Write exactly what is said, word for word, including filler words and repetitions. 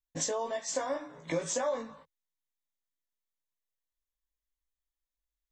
Until next time, good selling.